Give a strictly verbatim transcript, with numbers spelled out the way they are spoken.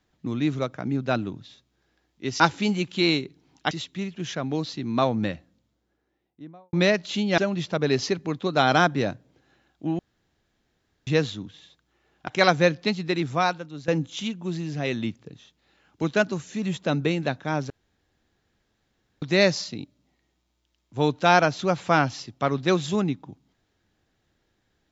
no livro A Caminho da Luz. Esse, a fim de que esse espírito chamou-se Maomé. E Maomé tinha a missão de estabelecer por toda a Arábia o Jesus, aquela vertente derivada dos antigos israelitas. Portanto, filhos também da casa pudessem voltar a sua face para o Deus único,